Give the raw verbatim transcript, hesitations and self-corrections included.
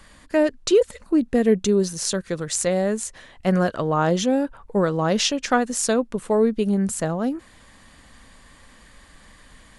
Uh, do you think we'd better do as the circular says and let Elijah or Elisha try the soap before we begin selling?